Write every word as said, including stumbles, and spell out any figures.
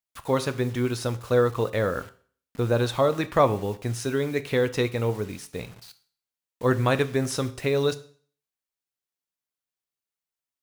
of course have been due to some clerical error, though that is hardly probable considering the care taken over these things. Or it might have been some tailless